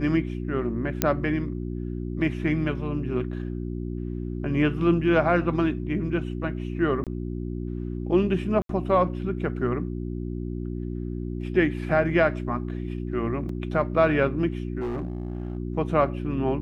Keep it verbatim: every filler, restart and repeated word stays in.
demek istiyorum. Mesela benim mesleğim yazılımcılık. Hani yazılımcılığı her zaman elimde tutmak istiyorum. Onun dışında fotoğrafçılık yapıyorum. İşte sergi açmak istiyorum. Kitaplar yazmak istiyorum. Fotoğrafçılığın olduğu